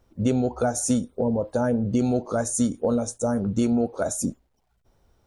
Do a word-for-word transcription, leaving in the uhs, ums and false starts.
Democracy. One more time. Democracy. One last time. Democracy.